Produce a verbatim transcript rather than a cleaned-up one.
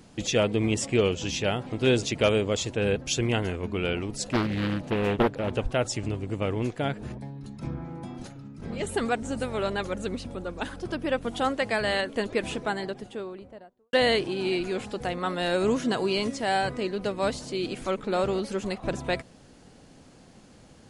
życia do miejskiego życia. No to jest ciekawe właśnie te przemiany w ogóle ludzkie i te adaptacje w nowych warunkach. Jestem bardzo zadowolona, bardzo mi się podoba. To dopiero początek, ale ten pierwszy panel dotyczył literatury i już tutaj mamy różne ujęcia tej ludowości i folkloru z różnych perspektyw.